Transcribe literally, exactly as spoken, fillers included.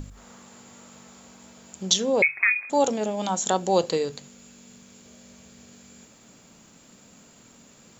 джой трансформеры у нас работают